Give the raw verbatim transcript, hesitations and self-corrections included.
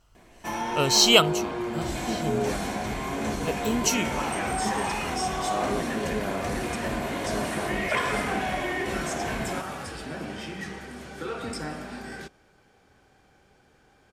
呃，西洋剧，呃，英剧。